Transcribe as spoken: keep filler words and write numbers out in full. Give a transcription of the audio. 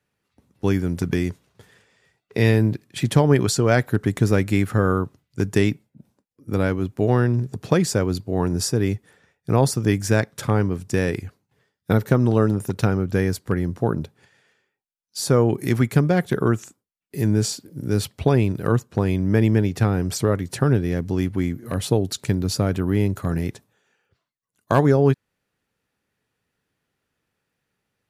believe them to be. And she told me it was so accurate because I gave her the date that I was born, the place I was born, the city, and also the exact time of day. And I've come to learn that the time of day is pretty important. So if we come back to Earth in this this plane, Earth plane, many, many times throughout eternity, I believe we our souls can decide to reincarnate. Are we always